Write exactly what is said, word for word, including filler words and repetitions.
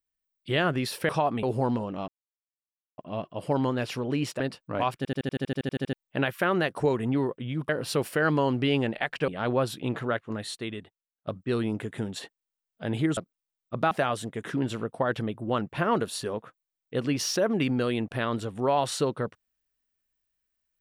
Yeah, these caught me a hormone up. Uh, a hormone that's released right. often. And I found that quote, and you were, you, so pheromone being an ecto, I was incorrect when I stated a billion cocoons. And here's a, about one thousand cocoons are required to make one pound of silk. At least seventy million pounds of raw silk are